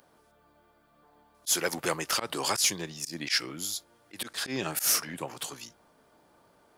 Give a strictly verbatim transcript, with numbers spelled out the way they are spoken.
Cela vous permettra de rationaliser les choses et de créer un flux dans votre vie.